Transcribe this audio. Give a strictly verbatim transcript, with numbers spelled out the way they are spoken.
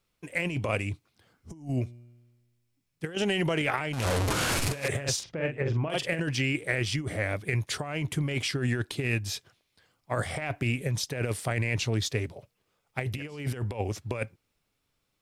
anybody who, there isn't anybody I know that has spent as much energy as you have in trying to make sure your kids are happy instead of financially stable. Ideally, they're both, but